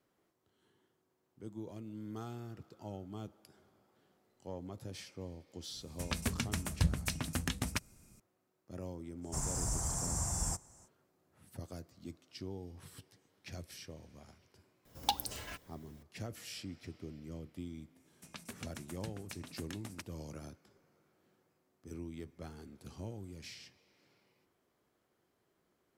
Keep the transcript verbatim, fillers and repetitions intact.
بگو آن مرد آمد قامتش را قصه ها خم کرد، برای مادر دختر فقط یک جفت کفش آورد، همان کفشی که دنیا دید فریاد جنون دارد، به روی بندهایش